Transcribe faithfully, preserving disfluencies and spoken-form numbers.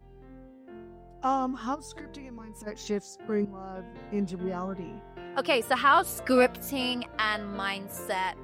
Um, how scripting and mindset shifts bring love into reality? Okay, so how scripting and mindset